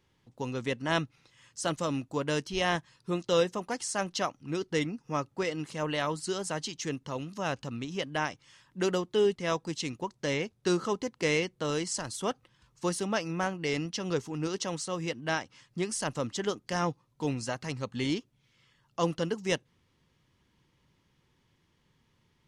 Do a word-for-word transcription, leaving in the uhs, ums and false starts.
của người Việt Nam. Sản phẩm của The Thea hướng tới phong cách sang trọng, nữ tính, hòa quyện khéo léo giữa giá trị truyền thống và thẩm mỹ hiện đại, được đầu tư theo quy trình quốc tế từ khâu thiết kế tới sản xuất, với sứ mệnh mang đến cho người phụ nữ trong show hiện đại những sản phẩm chất lượng cao cùng giá thành hợp lý. Ông Thân Đức Việt,